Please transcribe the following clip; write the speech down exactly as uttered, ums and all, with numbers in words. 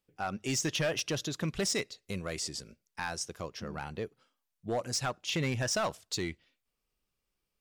Um, is the church just as complicit in racism as the culture around it? What has helped Chinny herself to